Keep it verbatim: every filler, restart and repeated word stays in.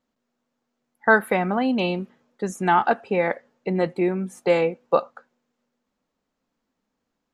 Her family name does not appear in the Domesday Book.